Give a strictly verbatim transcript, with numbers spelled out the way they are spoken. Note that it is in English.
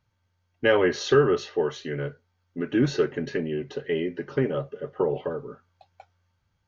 Now a Service Force unit, "Medusa" continued to aid the cleanup at Pearl Harbor.